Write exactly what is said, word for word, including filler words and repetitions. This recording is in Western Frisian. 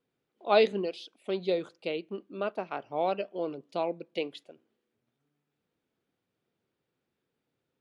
Eigeners fan jeugdketen moatte har hâlde oan in tal betingsten.